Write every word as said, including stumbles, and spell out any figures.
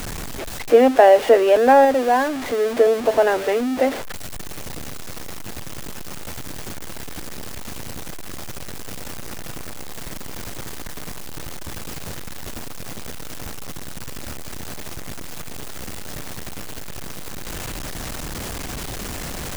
Sí, me parece bien, la verdad, si me entiendo un poco la mente.